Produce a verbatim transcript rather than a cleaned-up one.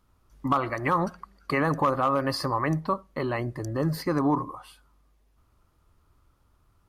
Valgañón queda encuadrado en ese momento en la intendencia de Burgos.